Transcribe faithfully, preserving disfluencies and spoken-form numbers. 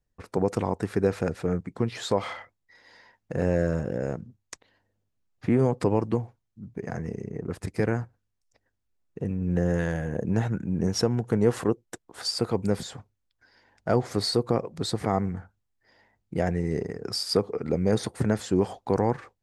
الارتباط العاطفي ده ف- فما بيكونش صح. آه، في نقطة برضه ب- يعني بفتكرها، ان ان احنا الانسان ممكن يفرط في الثقة بنفسه او في الثقة بصفة عامة. يعني الثقة لما يثق في نفسه وياخد قرار،